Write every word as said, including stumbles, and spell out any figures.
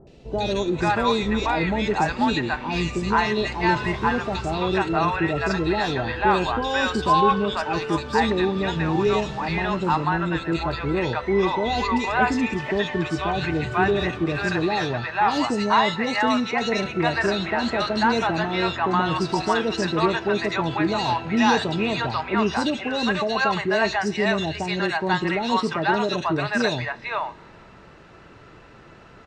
Cargo y se puede ir al monte Safiri a enseñarle a los futuros cazadores la respiración del agua, pero todos sus alumnos, a excepción de uno, murieron a manos del demonio que capturó. Urokodaki es el instructor principal del estilo de respiración del agua. Ha enseñado diez técnicas de respiración tanto a Tanjiro Kamado como a su sucesor del anterior puesto como pilar, Ryuyo Tomioka. El usuario puede aumentar la cantidad de oxígeno en la sangre controlando su patrón de respiración.